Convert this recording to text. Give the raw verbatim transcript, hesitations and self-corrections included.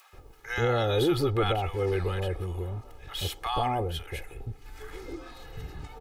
Yeah, this is the back way we've been working for. A spawning session.